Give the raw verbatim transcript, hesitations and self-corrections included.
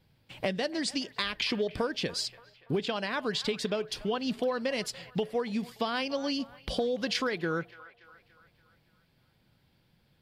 And then there's the actual purchase, which on average takes about twenty-four minutes before you finally pull the trigger